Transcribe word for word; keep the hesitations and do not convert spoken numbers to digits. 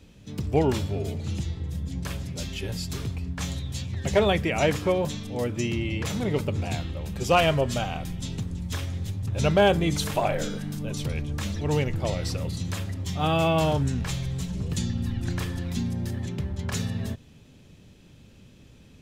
Volvo. Majestic. I kind of like the Iveco or the... I'm going to go with the Man, though, because I am a man. And a man needs fire. That's right. What are we going to call ourselves? Um...